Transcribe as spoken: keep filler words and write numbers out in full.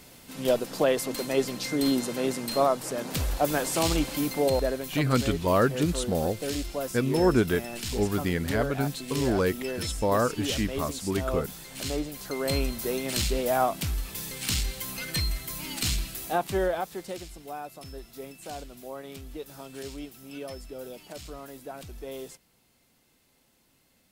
you know, the place with amazing trees, amazing bumps, and I've met so many people that have been. She hunted large and small and lorded it over the inhabitants of the lake as far as she possibly could. Amazing terrain day in and day out. After after taking some laps on the Jane side in the morning, getting hungry, we, we always go to Pepperoni's down at the base.